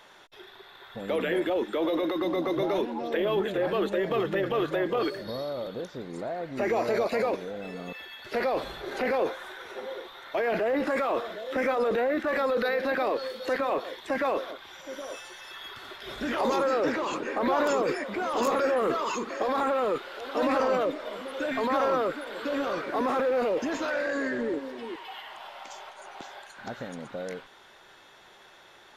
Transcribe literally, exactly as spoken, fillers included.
Go, David, go. Go, go, go, go, go, go, go, go, go. Stay over, stay above it, stay above it, stay above it, stay above it. Bro, this is laggy. Take off, take off, take off. Take off, take off. Oh yeah, Dave, take off. Take off, little Dave, take off, little Dave, take off. Take off, take off. I'm out of there. I'm out of there. I'm out of there. I'm out of there. I'm out of there. I'm out of there. I'm out of there. Yes, sir. I came in third.